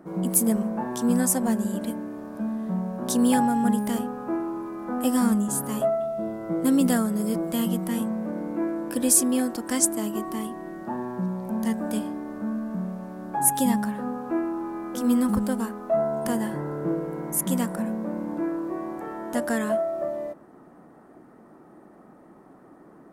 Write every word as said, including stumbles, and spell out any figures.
いつでも君のそばにいる。君を守りたい。笑顔にしたい。涙を拭ってあげたい。苦しみを溶かしてあげたい。だって好きだから。君のことがただ好きだから。だから